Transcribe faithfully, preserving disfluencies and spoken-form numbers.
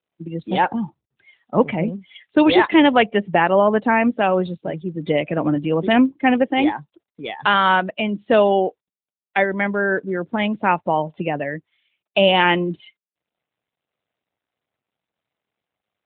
Be just like, yep. oh, okay. Mm-hmm. So it was yeah. just kind of like this battle all the time. So I was just like, he's a dick. I don't want to deal with him kind of a thing. Yeah. Yeah. Um, and so I remember we were playing softball together, and